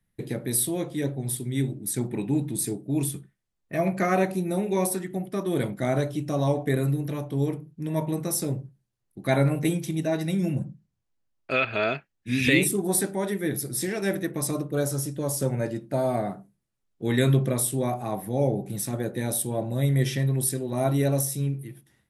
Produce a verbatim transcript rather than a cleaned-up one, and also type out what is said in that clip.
que a pessoa que ia consumir o seu produto, o seu curso, é um cara que não gosta de computador, é um cara que está lá operando um trator numa plantação. O cara não tem intimidade nenhuma. Aham. E Sim. isso você pode ver. Você já deve ter passado por essa situação, né, de estar olhando para sua avó, ou quem sabe até a sua mãe, mexendo no celular e ela assim.